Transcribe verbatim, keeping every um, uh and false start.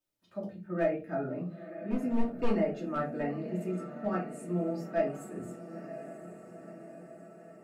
Poppy Parade colouring. I'm using the thin edge of my blend because these are quite small spaces.